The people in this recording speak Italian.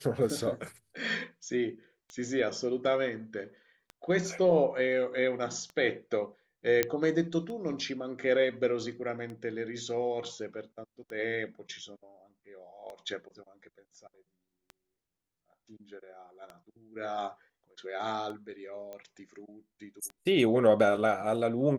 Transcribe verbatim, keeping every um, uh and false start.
non lo so. Sì, sì, sì, assolutamente. Questo è, è un aspetto. Eh, come hai detto tu, non ci mancherebbero sicuramente le risorse per tanto tempo, ci sono anche orti, cioè possiamo anche pensare di attingere alla natura, con i suoi alberi, orti, frutti, tutto. Sì, uno, vabbè, alla, alla lunga